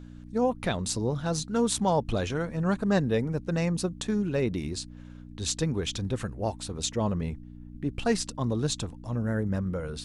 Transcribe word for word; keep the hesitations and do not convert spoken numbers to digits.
Your council has no small pleasure in recommending that the names of two ladies, distinguished in different walks of astronomy, be placed on the list of honorary members.